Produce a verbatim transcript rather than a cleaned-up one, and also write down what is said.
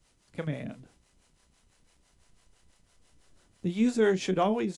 command. The user should always